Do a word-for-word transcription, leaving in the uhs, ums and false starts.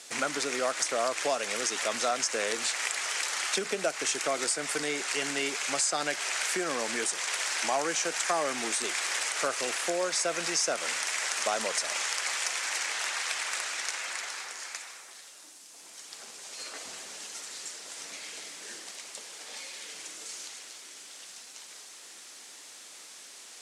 The members of the orchestra are applauding him as he comes on stage to conduct the Chicago Symphony in the Masonic funeral music, Maurische Trauermusik, Köchel four seventy-seven by Mozart.